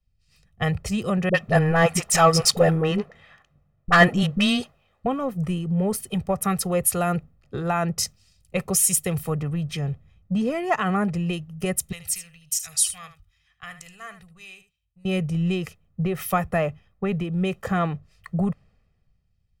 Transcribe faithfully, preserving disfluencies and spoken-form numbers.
and three hundred ninety thousand square mil, and it be one of the most important wetland land ecosystem for the region. The area around the lake gets plenty reeds and swamp, and the land way near the lake they fertile, where they make am um, good